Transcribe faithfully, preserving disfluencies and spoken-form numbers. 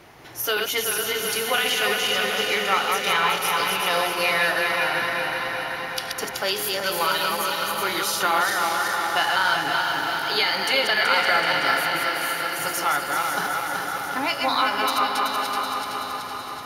So just do what I showed you, put your dots down so that you know where to place the lines for your star. But um, yeah, and do a better eyebrow than this because this looks horrible. All right, well, I will talk to you.